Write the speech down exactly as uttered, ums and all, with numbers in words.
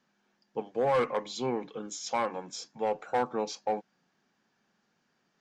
The boy observed in silence the progress of